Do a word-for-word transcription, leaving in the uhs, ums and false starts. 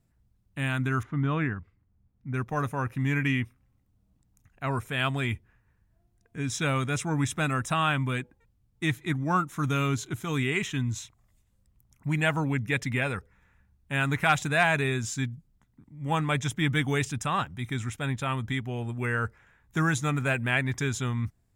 and they're familiar. They're part of our community, our family. So that's where we spend our time. But if it weren't for those affiliations, we never would get together. And the cost of that is, it, one, might just be a big waste of time because we're spending time with people where there is none of that magnetism